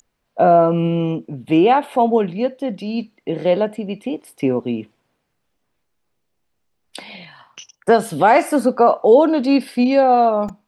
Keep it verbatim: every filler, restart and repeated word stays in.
Ähm, wer formulierte die Relativitätstheorie? Das weißt du sogar ohne die vier